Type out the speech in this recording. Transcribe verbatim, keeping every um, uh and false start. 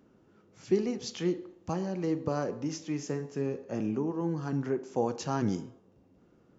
Phillip Street Paya Lebar Districentre and Lorong one hundred four Changi